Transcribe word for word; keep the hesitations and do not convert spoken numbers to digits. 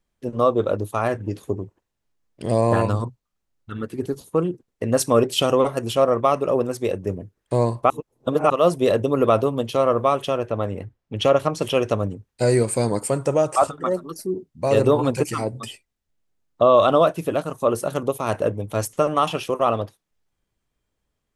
ان هو بيبقى دفعات بيدخلوا. يعني اه. هو لما تيجي تدخل، الناس مواليد شهر واحد لشهر أربعة دول أول ناس بيقدموا. اه. بعد ما خلاص بيقدموا اللي بعدهم من شهر أربعة لشهر تمانية، من شهر خمسة لشهر تمانية. ايوه فاهمك، فانت بقى بعد ما تتخرج يخلصوا بعد ما يقدموا من وقتك تسعة ل اتناشر. يعدي. اه، انا وقتي في الاخر خالص، اخر دفعه هتقدم، فهستنى عشر شهور على ما ادخل.